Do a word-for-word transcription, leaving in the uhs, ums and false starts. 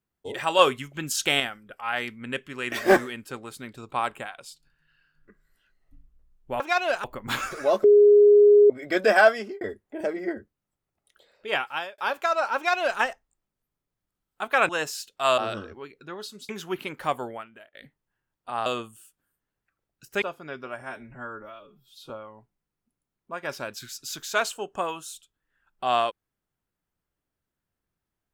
Hello, you've been scammed. I manipulated you into listening to the podcast. Well, I've got a welcome. Welcome. Good to have you here. Good to have you here. But yeah, I, I've got a, I've got a, I, I've got a list. Of, uh, we, there were some things we can cover one day, uh, of stuff in there that I hadn't heard of. So, like I said, su- successful post. Uh.